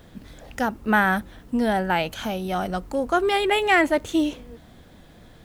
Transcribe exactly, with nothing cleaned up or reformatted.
กลับมาเหงื่อไหลไขย้อยแล้วกูก็ไม่ได้งานสักที